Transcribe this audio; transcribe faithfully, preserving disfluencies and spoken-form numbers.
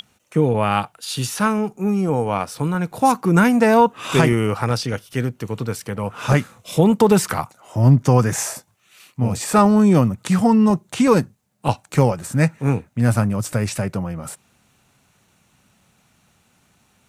今日は資産運用はそんなに怖くないんだよっていう話が聞けるってことですけど、はい、本当ですか？本当です。もう資産運用の基本の木をあ今日はですね、うん、皆さんにお伝えしたいと思います。